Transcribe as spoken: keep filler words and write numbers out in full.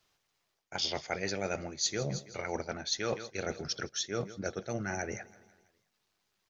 Es refereix a la demolició, reordenació i reconstrucció de tota una àrea.